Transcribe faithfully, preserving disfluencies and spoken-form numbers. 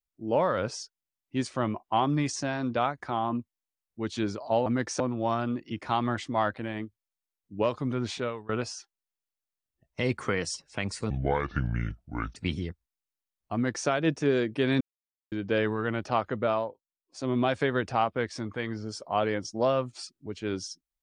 Loris. He's from omnisend dot com, which is all mixed in one e-commerce marketing. Welcome to the show, Riddis. Hey, Chris. Thanks for inviting me. Great to be here. I'm excited to get into today. We're going to talk about some of my favorite topics and things this audience loves, which is